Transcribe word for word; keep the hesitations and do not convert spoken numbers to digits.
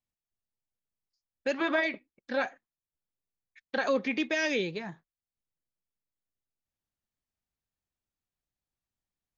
फिर भी भाई ओटीटी पे आ गई है क्या?